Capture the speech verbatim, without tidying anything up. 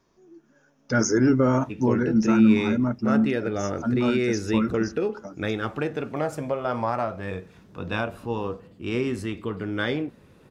Da Silva wurde in seinem Heimatland als Anwalt des Volkes bekannt. nine அப்படியே திருப்பினா சிம்பிள்லாம் மாறாது. இப்போ therefore a is equal to nine.